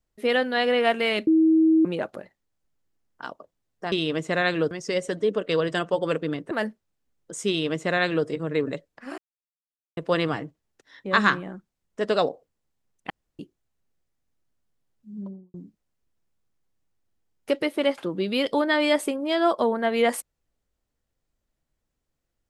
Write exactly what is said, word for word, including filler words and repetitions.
Prefiero no agregarle comida, pues. Ah, bueno. Está Sí, me cierra la glotis. Me hizo sentir porque igualito no puedo comer pimienta. mal. Sí, me cierra la glotis, es horrible. Me pone mal. Dios Ajá, mío. te toca a vos. Mm. ¿Qué prefieres tú? ¿Vivir una vida sin miedo o una vida sin...